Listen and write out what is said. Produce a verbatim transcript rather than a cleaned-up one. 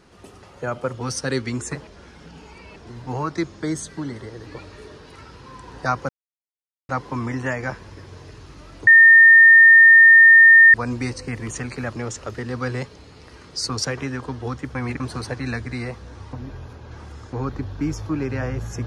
यहाँ पर बहुत सारे विंग्स हैं, बहुत ही पीसफुल एरिया है। देखो यहाँ पर आपको मिल जाएगा वन बी एच के रीसेल के लिए अपने पास अवेलेबल है। सोसाइटी देखो बहुत ही प्रीमियम सोसाइटी लग रही है, बहुत ही पीसफुल एरिया है।